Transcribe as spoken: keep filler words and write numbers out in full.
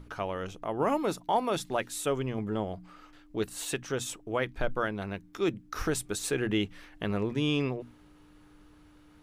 colors. Aroma is almost like Sauvignon Blanc, with citrus, white pepper, and then a good crisp acidity and a lean